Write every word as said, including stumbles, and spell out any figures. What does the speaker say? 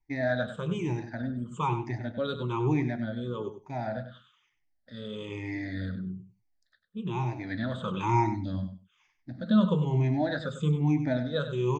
que a la salida del jardín de infantes, recuerdo que una abuela me había ido a buscar, eh, y nada, que veníamos hablando. Después tengo como memorias así muy perdidas de